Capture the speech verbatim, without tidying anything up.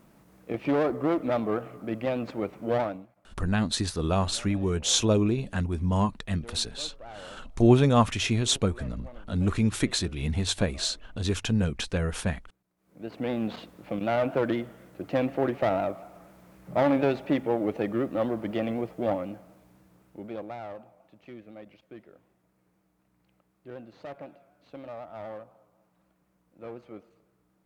If your group number begins with one, pronounces the last three words slowly and with marked emphasis, pausing after she has spoken them and looking fixedly in his face as if to note their effect. This means from nine thirty to ten forty-five, only those people with a group number beginning with one will be allowed to choose a major speaker. During the second seminar hour, those with